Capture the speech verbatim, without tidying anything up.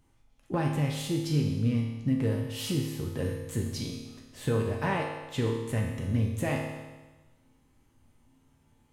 外在世界里面那个世俗的自己，所有的爱就在你的内在。